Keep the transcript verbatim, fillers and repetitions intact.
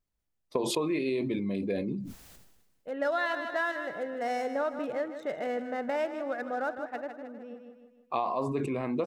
تقصدي ايه بالميداني؟ اللي هو بتاع ال- اللي هو بينشئ مباني وعمارات وحاجات من دي. اه، قصدك الهندسة